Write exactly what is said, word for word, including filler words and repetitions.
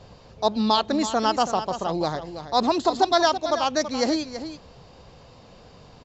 अब मातमी सन्नाटा सा पसरा हुआ है। अब हम सबसे पहले आपको बता दें कि यही